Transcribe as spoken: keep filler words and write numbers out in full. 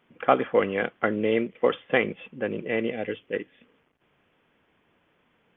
California are named for saints than in any other states.